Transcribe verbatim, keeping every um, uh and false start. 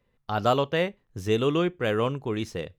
আদালতে জেললৈ প্ৰেৰণ কৰিছে